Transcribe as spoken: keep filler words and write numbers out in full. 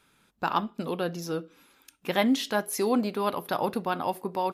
Beamten oder diese Grenzstation, die dort auf der Autobahn aufgebaut